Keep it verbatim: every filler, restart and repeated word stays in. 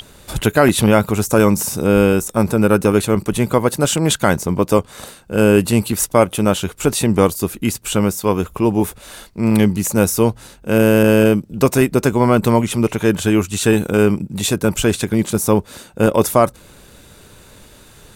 czekaliśmy. Ja, korzystając z anteny radiowej, chciałem podziękować naszym mieszkańcom, bo to dzięki wsparciu naszych przedsiębiorców i z przemysłowych klubów biznesu do, tej, do tego momentu mogliśmy doczekać, że już dzisiaj, dzisiaj te przejścia graniczne są otwarte.